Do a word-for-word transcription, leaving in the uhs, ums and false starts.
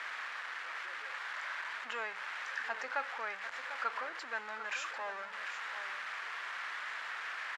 Джой, а ты какой? Какой у тебя номер школы?